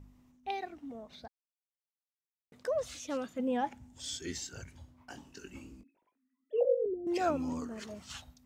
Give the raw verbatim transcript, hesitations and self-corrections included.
hermosa. ¿Cómo se llama, señor? César Antolín. ¡Qué amor!